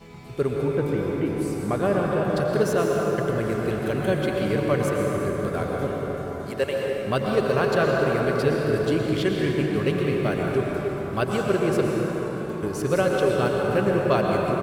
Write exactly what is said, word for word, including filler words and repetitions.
பெரும் கூட்டத்தையொட்டி மகாராஜா சத்ரசாலா அறக்கட்டளை மையத்தில் கண்காட்சிக்கு ஏற்பாடு செய்யப்பட்டிருப்பதாகவும், இதனை மத்திய கலாச்சாரத்துறை அமைச்சர் திரு ஜி கிஷன் ரெட்டி தொடங்கி வைப்பார் என்றும், மத்திய பிரதேசம் திரு சிவராஜ் சௌகான் உடனிருப்பார் என்றும்